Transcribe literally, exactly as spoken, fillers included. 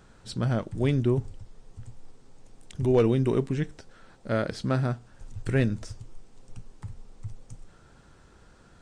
اسمها ويندو، جوه الويندو اوبجكت اسمها print